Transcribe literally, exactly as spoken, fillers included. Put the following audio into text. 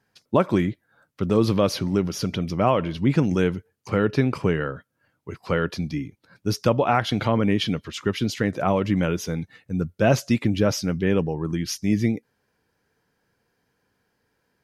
Luckily, for those of us who live with symptoms of allergies, we can live Claritin Clear with Claritin D. This double-action combination of prescription-strength allergy medicine and the best decongestant available relieves sneezing